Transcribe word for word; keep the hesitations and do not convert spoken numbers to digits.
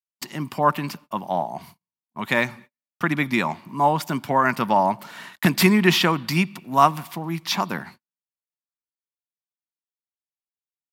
important of all, okay? Pretty big deal. Most important of all. Continue to show deep love for each other.